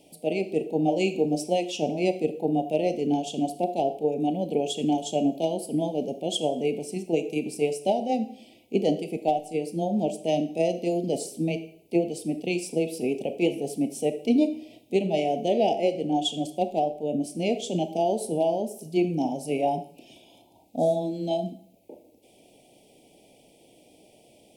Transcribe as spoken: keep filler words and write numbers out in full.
par iepirkuma līguma slēgšanu, iepirkuma par ēdināšanas pakalpojuma nodrošināšanu Talsu novada pašvaldības izglītības iestādēm, identifikācijas numurs T M P divdesmit trīs slīpsvītra piecdesmit septiņi, pirmajā daļā ēdināšanas pakalpojuma sniegšana Talsu valsts ģimnāzijā. Un